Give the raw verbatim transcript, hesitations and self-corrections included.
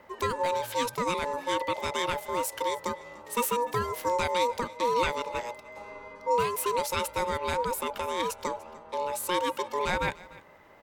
que el manifiesto de la mujer verdadera fue escrito, se sentó un fundamento en la verdad. Nancy nos ha estado hablando acerca de esto en la serie titulada